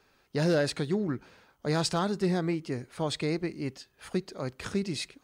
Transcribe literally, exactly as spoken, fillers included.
Jeg hedder Asger Juhl, og jeg har startet det her medie for at skabe et frit og et kritisk